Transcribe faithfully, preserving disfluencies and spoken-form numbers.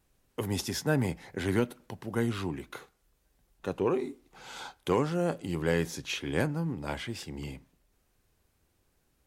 Вместе с нами живет попугай-жулик, который тоже является членом нашей семьи.